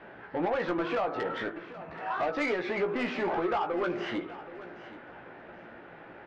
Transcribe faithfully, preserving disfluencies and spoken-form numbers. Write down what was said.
我们为什么需要节制？啊，这个也是一个必须回答的问题。